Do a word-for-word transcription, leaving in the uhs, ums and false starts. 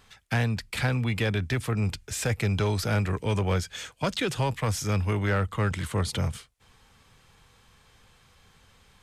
And can we get a different second dose and or otherwise? What's your thought process on where we are currently, first off?